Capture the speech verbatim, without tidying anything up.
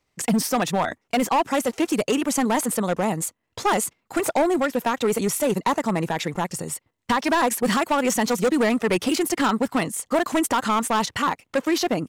and so much more. And is all priced at fifty to eighty percent less than similar brands. Plus, Quince only works with factories that use safe and ethical manufacturing practices. Pack your bags with high-quality essentials you'll be wearing for vacations to come with Quince. Go to quince dot com slash pack for free shipping